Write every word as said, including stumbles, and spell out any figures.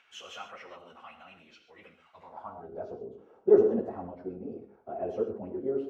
So a sound pressure level in the high nineties or even above one hundred decibels. There's a limit to how much we need. Uh, at a certain point, your ears